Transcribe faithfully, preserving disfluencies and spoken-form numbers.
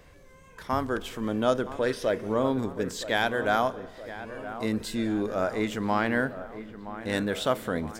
converts from another place like Rome who've been scattered out into uh, Asia Minor, and they're suffering.